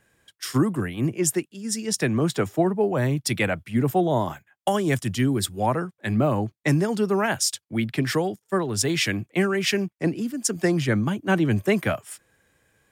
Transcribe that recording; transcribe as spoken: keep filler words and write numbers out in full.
TruGreen is the easiest and most affordable way to get a beautiful lawn. All you have to do is water and mow, and they'll do the rest. Weed control, fertilization, aeration, and even some things you might not even think of.